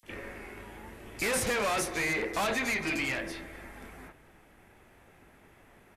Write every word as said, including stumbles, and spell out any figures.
इस वास्ते अज की दुनिया